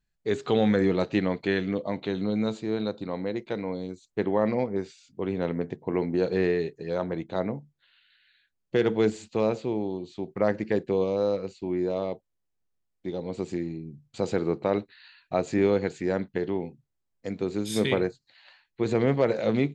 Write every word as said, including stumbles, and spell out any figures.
Es como medio latino, aunque él no, aunque él no es nacido en Latinoamérica, no es peruano, es originalmente Colombia, eh, eh, americano, pero pues toda su, su práctica y toda su vida, digamos así, sacerdotal, ha sido ejercida en Perú. Entonces me Sí, parece, pues a mí me parece, a mí